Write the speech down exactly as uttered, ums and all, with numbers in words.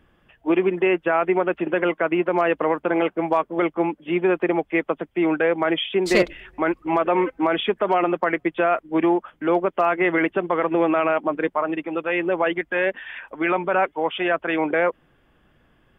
ഗുരുവിന്റെ ജാതിമത ചിന്തകൾക്ക് അതീതമായ പ്രവർത്തനങ്ങൾക്കും വാക്കുകൾക്കും ജീവിതത്തിനുമൊക്കെ പ്രസക്തിയുണ്ട്. മനുഷ്യന്റെ മതം മനുഷ്യത്വമാണെന്ന് പഠിപ്പിച്ച ഗുരു ലോകത്താകെ വെളിച്ചം പകർന്നുവെന്നാണ് മന്ത്രി പറഞ്ഞിരിക്കുന്നത്. ഇന്ന് വൈകിട്ട് വിളംബര ഘോഷയാത്രയുണ്ട്.